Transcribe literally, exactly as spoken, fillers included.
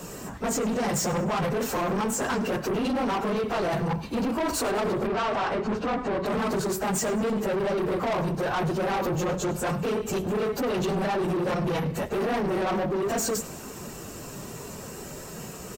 Ma si evidenzia con buone performance anche a Torino, Napoli e Palermo. Il ricorso all'auto privata è purtroppo tornato sostanzialmente ai livelli pre-Covid, ha dichiarato Giorgio Zampetti, direttore generale di Legambiente, per rendere la mobilità sostenibile